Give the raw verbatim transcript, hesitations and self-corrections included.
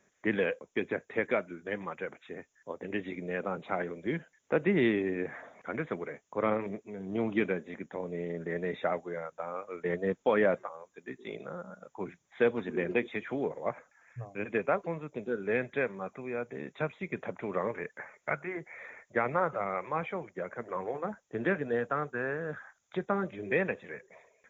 딜레 뼈자 태가들 내 맞아봤지 어 된지기 내단 차용도 다디 간데서 그래 그런 용기다 지기 돈이 내내 샤고야다 내내 뽀야다 되지나 그 세부지 내내 제초와 그래다 공주인데 렌트 마투야데 잡시기 탑주랑데 아디 야나다 마쇼 야칸나로나 된데기 내단데 지단 준비네 지래